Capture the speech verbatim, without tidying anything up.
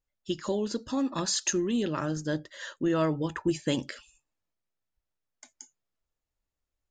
He calls upon us to realize that we are what we think.